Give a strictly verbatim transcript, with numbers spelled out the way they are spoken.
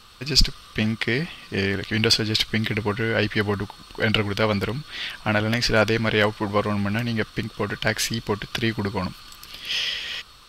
just pink like Windows just pink to போட்டு I P போட்டு enter கொடுத்தா வந்துரும். ஆனா Linux ல அதே மாதிரி அவுட்புட் வரணும்னா நீங்க pink போட்டு tag C போட்டு three கொடுக்கணும்.